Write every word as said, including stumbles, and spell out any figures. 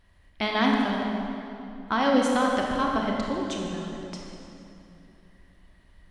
And I thought, I always thought that Papa had told you about it.